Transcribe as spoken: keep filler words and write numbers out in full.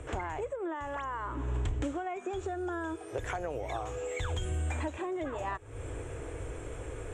帅。你怎么来了？你过来健身吗？在看着我啊。他看着你啊。